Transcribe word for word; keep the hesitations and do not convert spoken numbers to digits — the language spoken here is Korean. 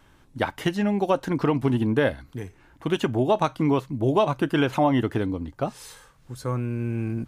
약해지는 것 같은 그런 분위기인데 네. 도대체 뭐가 바뀐 것, 뭐가 바뀌었길래 상황이 이렇게 된 겁니까? 우선